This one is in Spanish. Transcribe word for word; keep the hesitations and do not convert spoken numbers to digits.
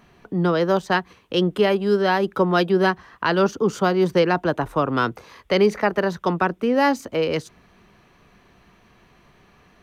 novedosa en qué ayuda y cómo ayuda a los usuarios de la plataforma. Tenéis carteras compartidas, eh,